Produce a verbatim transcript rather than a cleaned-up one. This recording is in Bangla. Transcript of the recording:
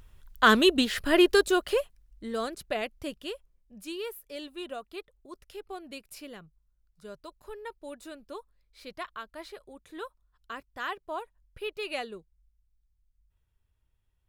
আমি বিস্ফারিত চোখে লঞ্চপ্যাড থেকে জিএসএলভি রকেট উৎক্ষেপণ দেখছিলাম যতক্ষণ না পর্যন্ত সেটা আকাশে উঠল আর তারপর ফেটে গেল।